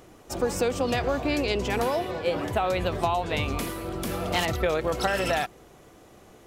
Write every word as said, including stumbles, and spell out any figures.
For social networking in general, it's always evolving, and I feel like we're part of that.